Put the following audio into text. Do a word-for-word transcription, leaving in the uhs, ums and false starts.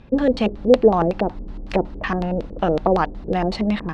เคยเช็คเรียบร้อยกับกับทางเอ่อประวัติแล้วใช่ไหมคะ